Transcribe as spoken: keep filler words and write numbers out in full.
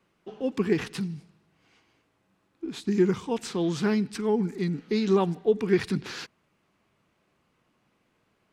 oprichten. Dus de Heere God zal zijn troon in Elam oprichten.